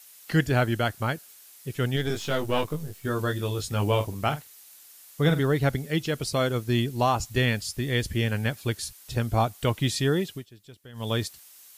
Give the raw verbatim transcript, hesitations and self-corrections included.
Good to have you back, mate. If you're new to the show, welcome. If you're a regular listener, welcome back. We're going to be recapping each episode of The Last Dance, the E S P N and Netflix ten-part docuseries, which has just been released